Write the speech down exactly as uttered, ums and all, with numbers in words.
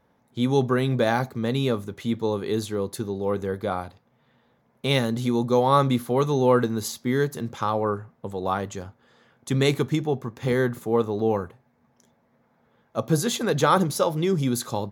He will bring back many of the people of Israel to the Lord their God. And he will go on before the Lord in the spirit and power of Elijah, to make a people prepared for the Lord. A position that John himself knew he was called